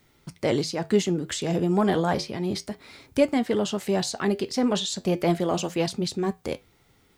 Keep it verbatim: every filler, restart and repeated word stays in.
periaatteellisia kysymyksiä, hyvin monenlaisia niistä. Tieteen filosofiassa, ainakin semmoisessa tieteen filosofiassa, missä mä te,